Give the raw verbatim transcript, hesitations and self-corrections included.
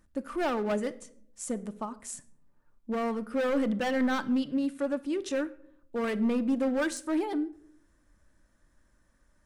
"The crow, was it?" said the fox. "Well, the crow had better not meet me for the future, or it may be the worse for him."